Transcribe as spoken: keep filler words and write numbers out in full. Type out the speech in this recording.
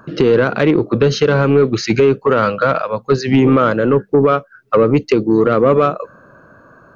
kubitera ari ukudashyira hamwe gusigaye kuranga abakozi b'Imana no kuba ababitegura baba